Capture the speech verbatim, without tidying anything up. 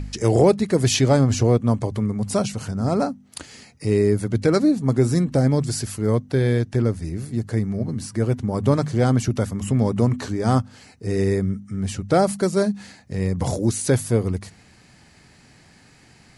אירוטיקה ושירה עם המשוררת נועם פרטון במוצ"ש וכן הלאה. ובתל אביב, מגזין טיימאוט וספריות תל אביב יקיימו במסגרת מועדון הקריאה המשותף. הם עשו מועדון קריאה משותף כזה, בחרו ספר